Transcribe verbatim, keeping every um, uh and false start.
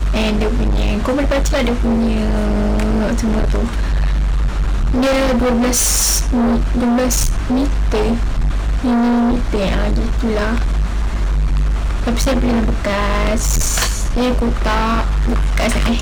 and dia punya, kau boleh baca lah dia punya semua tu. Dia dua belas meter milimeter lah, gitulah. Tapi saya beli bekas, saya kotak bekas eh